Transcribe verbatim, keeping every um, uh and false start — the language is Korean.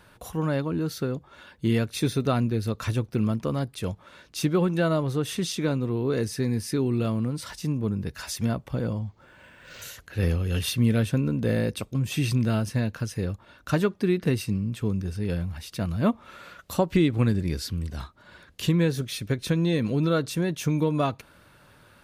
코로나에 걸렸어요. 예약 취소도 안 돼서 가족들만 떠났죠. 집에 혼자 남아서 실시간으로 에스엔에스에 올라오는 사진 보는데 가슴이 아파요. 그래요. 열심히 일하셨는데 조금 쉬신다 생각하세요. 가족들이 대신 좋은 데서 여행하시잖아요. 커피 보내드리겠습니다. 김혜숙 씨, 백천님 오늘 아침에 중고마켓